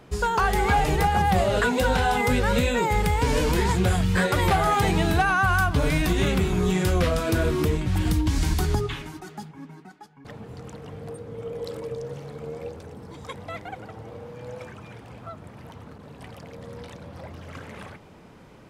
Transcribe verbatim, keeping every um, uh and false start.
Are you ready? I'm falling in love with you. There is nothing. I'm falling in love with you. Giving you all of me.